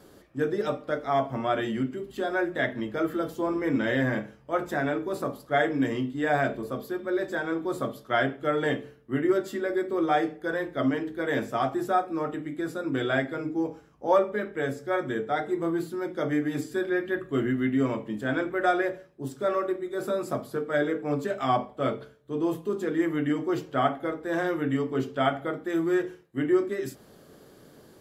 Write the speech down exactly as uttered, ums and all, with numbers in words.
यदि अब तक आप हमारे यूट्यूब चैनल टेक्निकल फ्लक्स-वन में नए हैं और चैनल को सब्सक्राइब नहीं किया है तो सबसे पहले चैनल को सब्सक्राइब कर लें। वीडियो अच्छी लगे तो लाइक करें, कमेंट करें, साथ ही साथ नोटिफिकेशन बेल आइकन को ऑल पे प्रेस कर दे ताकि भविष्य में कभी भी इससे रिलेटेड कोई भी वीडियो हम अपनी चैनल पे डालें उसका नोटिफिकेशन सबसे पहले पहुंचे आप तक। तो दोस्तों चलिए वीडियो को स्टार्ट करते हैं। वीडियो को स्टार्ट करते हुए वीडियो के